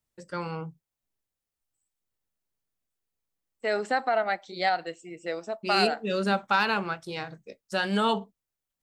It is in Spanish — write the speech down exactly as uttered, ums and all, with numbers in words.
Es como... Se usa para maquillar, decir, se usa para... Sí, se usa para maquillarte. O sea, no